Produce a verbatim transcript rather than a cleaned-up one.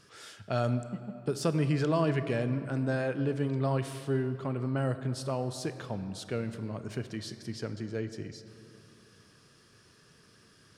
Um, but suddenly he's alive again, and they're living life through kind of American-style sitcoms going from like the fifties, sixties, seventies, eighties.